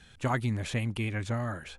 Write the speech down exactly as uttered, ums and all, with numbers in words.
jogging the same gait as ours.